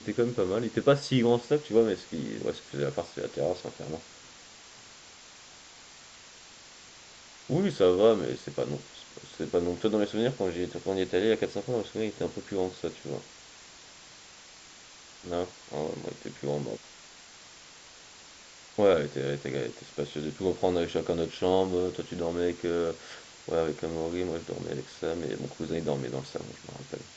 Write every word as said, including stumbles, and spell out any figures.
C'était quand même pas mal. Il était pas si grand que ça, tu vois, mais ce qui, ouais, ce qui faisait la part, c'est la terrasse, hein, clairement. Oui, ça va, mais c'est pas non. C'est pas non. Toi, dans mes souvenirs, quand j'y étais, quand on y est allé il y a quatre cinq ans, dans mes souvenirs, il était un peu plus grand que ça, tu vois. Non, ah ouais, moi, il était plus grand. Bon. Ouais, elle était, elle était, elle était spacieuse et tout. Après, on avait chacun notre chambre. Toi, tu dormais avec, euh, ouais, avec Amaury, moi, je dormais avec Sam, et mon cousin, il dormait dans le salon, je me rappelle.